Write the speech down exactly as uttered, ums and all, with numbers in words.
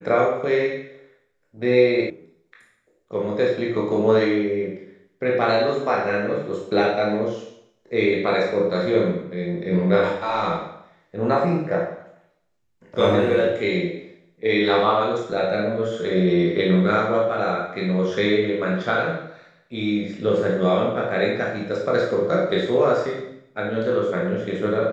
trabajo fue de, ¿cómo te explico? Como de preparar los bananos, los plátanos eh, para exportación en, en una, en una finca. Ah, Entonces yo era el ya. que eh, lavaba los plátanos eh, en un agua para que no se mancharan y los ayudaba a empacar en cajitas para exportar. Eso hace años de los años y eso era